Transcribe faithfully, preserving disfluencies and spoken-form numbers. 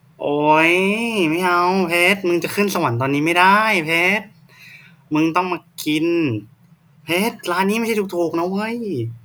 โอ๊ย ไม่เอาเพชร มึงจะขึ้นสวรรค์ตอนนี้ไม่ได้เพชร มึงต้องมากิน เพชร ร้านนี้ไม่ใช่ถูก ๆ นะเว้ย